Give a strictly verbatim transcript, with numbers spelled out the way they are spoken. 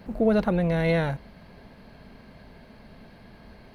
กูจะทำยังไงอ่ะ